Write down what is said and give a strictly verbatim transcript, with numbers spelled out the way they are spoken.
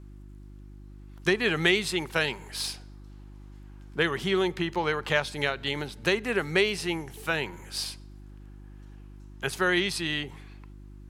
They did amazing things. They were healing people. They were casting out demons. They did amazing things. It's very easy